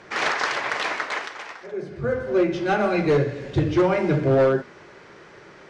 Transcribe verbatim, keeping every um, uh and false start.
I was privileged not only to, to join the board,